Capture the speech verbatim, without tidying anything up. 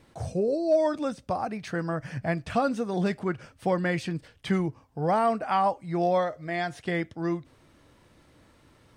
cordless body trimmer, and tons of the liquid formations to round out your Manscaped routine.